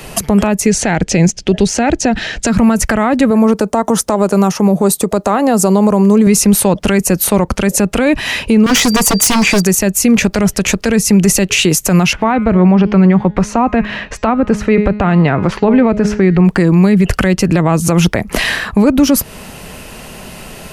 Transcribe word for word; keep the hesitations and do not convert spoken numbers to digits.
трансплантації серця Інституту серця. Це Громадське радіо. Ви можете також ставити нашому гостю питання за номером нуль вісімсот тридцять сорок тридцять три і нуль шістдесят сім шістдесят сім чотириста чотири сімдесят шість. Це наш вайбер. Ви можете на нього писати, ставити свої питання, висловлювати свої думки. Ми відкриті для вас завжди. Ви дуже